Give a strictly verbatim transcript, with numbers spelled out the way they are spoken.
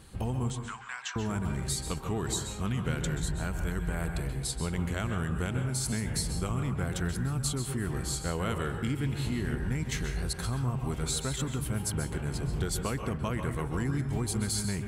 Almost no natural enemies. Of course, honey badgers have their bad days. When encountering venomous snakes, the honey badger is not so fearless. However, even here, nature has come up with a special defense mechanism. Despite the bite of a really poisonous snake,